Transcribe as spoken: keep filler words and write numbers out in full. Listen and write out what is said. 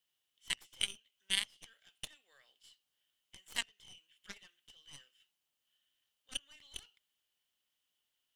sixteen, master of two worlds, and seventeen, freedom to live. When we look